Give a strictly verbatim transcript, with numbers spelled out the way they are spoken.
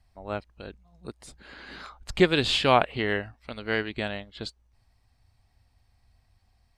on the left, but let's let's give it a shot here from the very beginning. Just